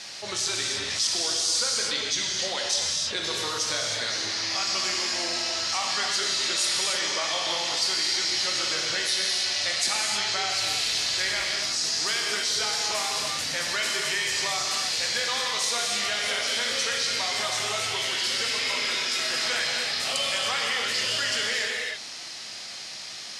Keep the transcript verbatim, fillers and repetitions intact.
Oklahoma City scored seventy-two points in the first half. Unbelievable offensive display by Oklahoma City just because of their patience and timely baskets. They have read the shot clock and read the game clock, and then all of a sudden you have that penetration by Russell Westbrook, which is difficult to defend. And right here, he frees it in.